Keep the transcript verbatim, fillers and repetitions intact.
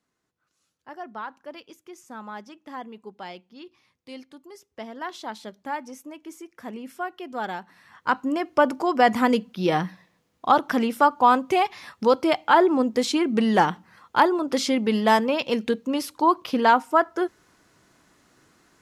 अगर बात करें इसके सामाजिक धार्मिक उपाय की, तो इल्तुतमिश पहला शासक था जिसने किसी खलीफा के द्वारा अपने पद को वैधानिक किया। और खलीफा कौन थे? वो थे अल मुंतशिर बिल्ला। अल मुंतशिर बिल्ला ने इल्तुतमिश को खिलाफत